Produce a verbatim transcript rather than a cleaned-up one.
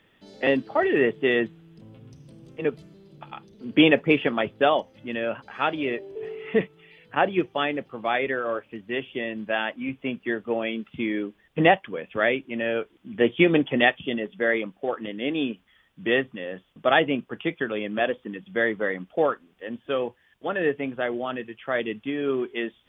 And part of this is, you know, being a patient myself, you know, how do you how do you find a provider or a physician that you think you're going to connect with, right? You know, the human connection is very important in any business, but I think particularly in medicine, it's very, very important. And so one of the things I wanted to try to do is